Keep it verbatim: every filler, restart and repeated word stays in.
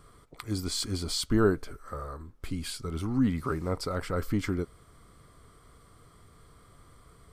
is this is a spirit um, piece that is really great. And that's actually, I featured it